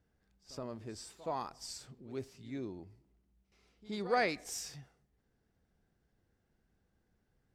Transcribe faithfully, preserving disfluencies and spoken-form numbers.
some of his thoughts with you. He writes,